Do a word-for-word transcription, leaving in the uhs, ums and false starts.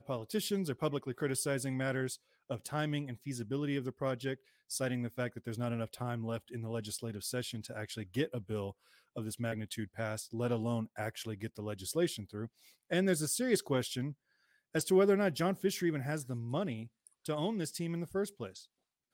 politicians are publicly criticizing matters of timing and feasibility of the project, citing the fact that there's not enough time left in the legislative session to actually get a bill of this magnitude passed, let alone actually get the legislation through. And there's a serious question as to whether or not John Fisher even has the money to own this team in the first place.